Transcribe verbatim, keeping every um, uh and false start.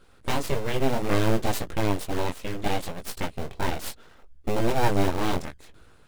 As the reading of my own disappearance within a few days of its taking place, in the middle of the Atlantic,